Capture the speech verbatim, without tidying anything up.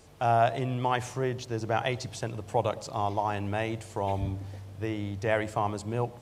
Uh, in my fridge, there's about eighty percent of the products are Lion made from the dairy farmer's milk.